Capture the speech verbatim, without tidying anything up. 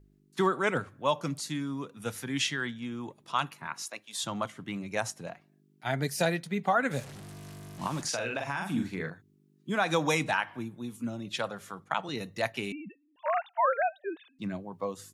Stuart Ritter, welcome to the Fiduciary U podcast. Thank you so much for being a guest today. I'm excited to be part of it. Well, I'm excited to have you here. You and I go way back. We, we've known each other for probably a decade. You know, we're both